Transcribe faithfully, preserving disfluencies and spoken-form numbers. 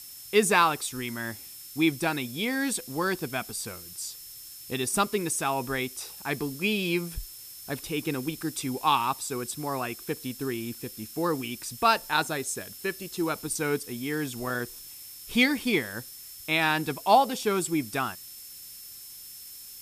is Alex Reamer. We've done a year's worth of episodes. It is something to celebrate. I believe I've taken a week or two off, so it's more like fifty-three, fifty-four weeks. But as I said, fifty-two episodes, a year's worth. Here, here. And of all the shows we've done,